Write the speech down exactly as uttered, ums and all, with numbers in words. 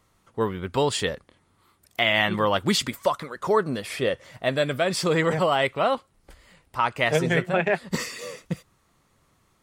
where we would bullshit. And we're like, we should be fucking recording this shit. And then eventually we're like, well, podcasting's a thing.